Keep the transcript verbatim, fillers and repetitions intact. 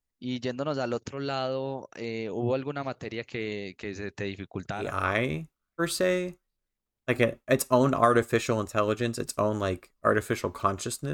Y yéndonos al otro lado, eh, ¿hubo alguna materia que, que se te dificultara? A I, per se, like a, its own artificial intelligence, its own like artificial consciousness